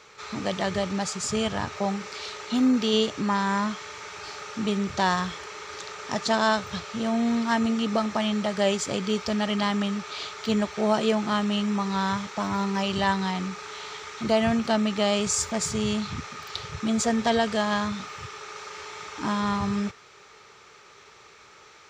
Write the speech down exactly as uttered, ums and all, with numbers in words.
agad-agad masisira kung hindi mabenta. At saka yung aming ibang paninda guys ay dito na rin namin kinukuha yung aming mga pangangailangan. Ganon kami guys kasi minsan talaga um,